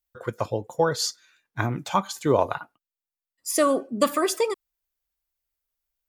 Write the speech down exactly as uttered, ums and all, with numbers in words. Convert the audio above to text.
with the whole course. Um, talk us through all that. So the first thing